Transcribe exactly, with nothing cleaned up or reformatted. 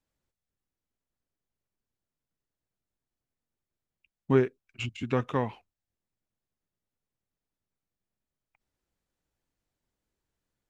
Oui, je suis d'accord.